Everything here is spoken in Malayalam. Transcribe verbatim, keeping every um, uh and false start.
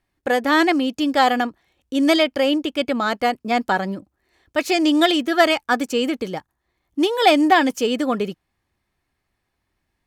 പ്രധാന മീറ്റിംഗ് കാരണം ഇന്നലെ ട്രെയിൻ ടിക്കറ്റ് മാറ്റാൻ ഞാൻ പറഞ്ഞു, പക്ഷേ നിങ്ങൾ ഇതുവരെ അത് ചെയ്തിട്ടില്ല. നിങ്ങൾ എന്താണ് ചെയ്തുകൊണ്ടിരി